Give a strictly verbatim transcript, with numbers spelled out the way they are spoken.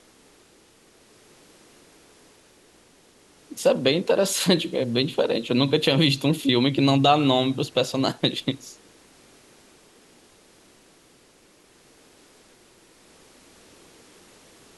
Isso é bem interessante, é bem diferente. Eu nunca tinha visto um filme que não dá nome pros personagens.